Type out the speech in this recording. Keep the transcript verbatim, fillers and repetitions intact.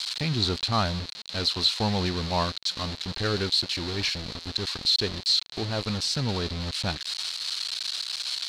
changes of time, as was formerly remarked on the comparative situation of the different states, will have an assimilating effect.